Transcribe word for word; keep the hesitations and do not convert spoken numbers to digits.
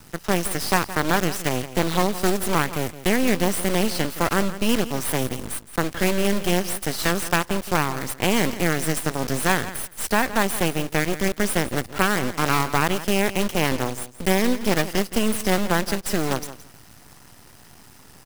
The place to shop for Mother's Day, then Whole Foods Market. They're your destination for unbeatable savings. From premium gifts to show-stopping flowers and irresistible desserts. Start by saving thirty-three percent with Prime on all body care and candles. Then get a fifteen stem bunch of tulips